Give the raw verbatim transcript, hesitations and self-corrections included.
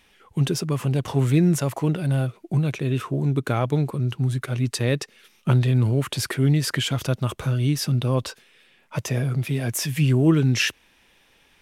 und ist aber von der Provinz aufgrund einer unerklärlich hohen Begabung und Musikalität an den Hof des Königs geschafft hat, nach Paris. Und dort hat er irgendwie als Violenspieler